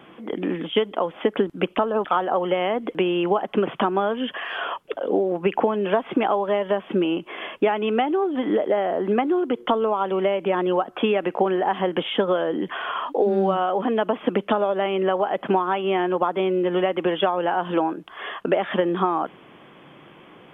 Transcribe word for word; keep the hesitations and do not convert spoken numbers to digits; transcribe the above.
الجد أو الست بيطلعوا على الأولاد بوقت مستمر وبيكون رسمي أو غير رسمي. يعني منو المنو بيطلعوا على الأولاد يعني وقتية بيكون الأهل بالشغل وهن بس بيطلعوا لين لوقت معين وبعدين الأولاد بيرجعوا لأهلهم بآخر النهار.